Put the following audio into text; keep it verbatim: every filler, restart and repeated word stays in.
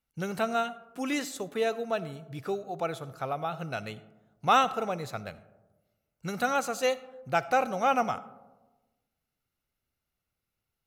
नोंथाङा पुलिस सौफैयागौमानि बिखौ अपारेसन खालामा होन्नानै मा फोरमायनो सानदों? नोंथाङा सासे डाक्टार नङा नामा?